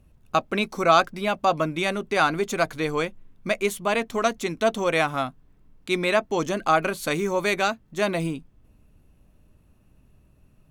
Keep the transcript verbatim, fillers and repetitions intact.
ਆਪਣੀ ਖੁਰਾਕ ਦੀਆਂ ਪਾਬੰਦੀਆਂ ਨੂੰ ਧਿਆਨ ਵਿੱਚ ਰੱਖਦੇ ਹੋਏ, ਮੈਂ ਇਸ ਬਾਰੇ ਥੋੜ੍ਹਾ ਚਿੰਤਤ ਹੋ ਰਿਹਾ ਹਾਂ ਕਿ ਮੇਰਾ ਭੋਜਨ ਆਰਡਰ ਸਹੀ ਹੋਵੇਗਾ ਜਾਂ ਨਹੀਂ।